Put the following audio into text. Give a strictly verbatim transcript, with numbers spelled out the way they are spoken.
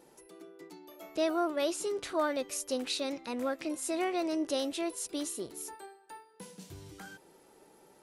They were racing toward extinction and were considered an endangered species.